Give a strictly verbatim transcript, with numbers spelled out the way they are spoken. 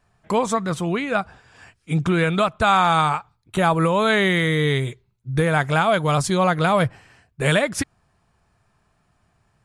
cosas de su vida, incluyendo hasta que habló de, de la clave, cuál ha sido la clave del éxito.